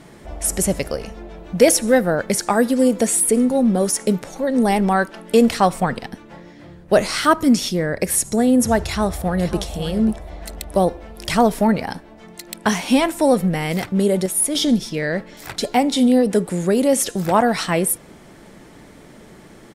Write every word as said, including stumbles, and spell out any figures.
specifically. This river is arguably the single most important landmark in California. What happened here explains why California, California became, well, California. A handful of men made a decision here to engineer the greatest water heist